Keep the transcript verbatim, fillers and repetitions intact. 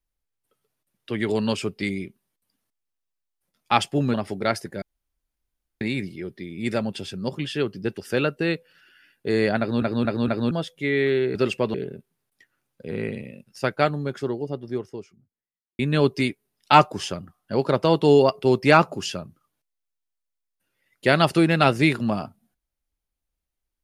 το γεγονός ότι ας πούμε αναφογκράστηκα οι ίδιοι, ότι είδαμε ότι σας ενόχλησε, ότι δεν το θέλατε, ε, αναγνώριμα μας και τέλος πάντων ε, ε, θα κάνουμε, ξέρω εγώ, θα το διορθώσουμε. Είναι ότι άκουσαν. Εγώ κρατάω το, το ότι άκουσαν. Και αν αυτό είναι ένα δείγμα